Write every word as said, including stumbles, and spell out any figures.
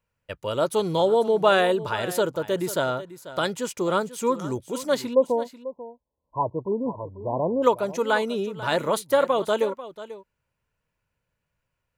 ऍपलाचो नवो मोबायल भायर सरता त्या दिसा तांच्या स्टोरांत चड लोकूच नाशिल्लो खंय. हाचे पयलीं हज्जारांनी लोकांच्यो लायनी भायर रस्त्यार पावताल्यो.